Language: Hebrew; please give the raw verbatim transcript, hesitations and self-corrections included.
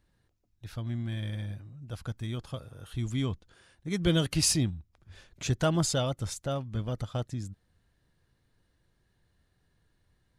לפעמים דווקא תהיות חיוביות. נגיד בנרקיסים, כשתמה שערת הסתיו בבת אחת הזדמנות,